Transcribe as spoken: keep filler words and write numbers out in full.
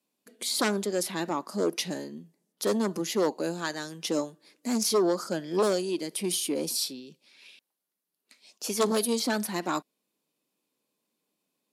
上这个财保课程真的不是我规划当中，但是我很乐意的去学习。其实会去上财保